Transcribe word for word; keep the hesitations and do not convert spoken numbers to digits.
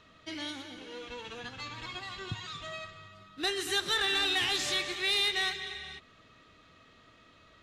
من صغرنا العشق بينا